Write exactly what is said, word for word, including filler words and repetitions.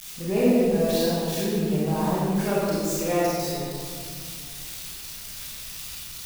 The radio version of Dreaming About interrupted its gratitude.